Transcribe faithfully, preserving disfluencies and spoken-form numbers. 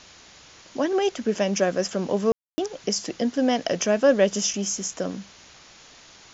One way to prevent drivers from overworking is to implement a driver registry system.